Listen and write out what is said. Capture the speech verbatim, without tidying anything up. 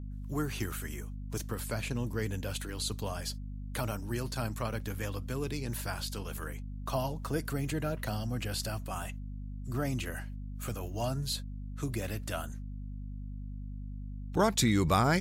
We're here for you with professional-grade industrial supplies. Count on real-time product availability and fast delivery. Call, click Grainger dot com, or just stop by. Grainger, for the ones who get it done. Brought to you by